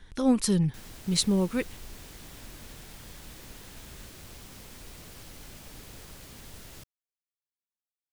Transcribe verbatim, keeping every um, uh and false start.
Thornton, Miss Margaret.